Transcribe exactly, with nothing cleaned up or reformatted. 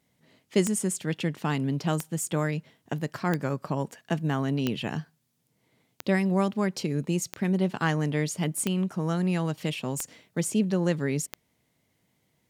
Physicist Richard Feynman tells the story of the cargo cult of Melanesia. During World War Two, these primitive islanders had seen colonial officials receive deliveries